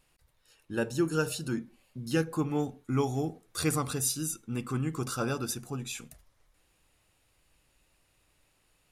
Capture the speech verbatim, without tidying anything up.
La biographie de Giacomo Lauro, très imprécise, n'est connue qu'au travers de ses productions.